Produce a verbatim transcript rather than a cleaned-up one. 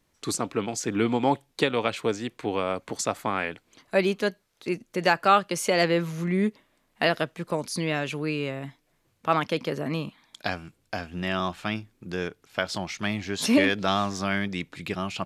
tout simplement. C'est le moment qu'elle aura choisi pour, euh, pour sa fin à elle. Oli, toi, tu es d'accord que si elle avait voulu, elle aurait pu continuer à jouer euh, pendant quelques années? Elle, elle venait enfin de faire son chemin jusque dans un des plus grands championnats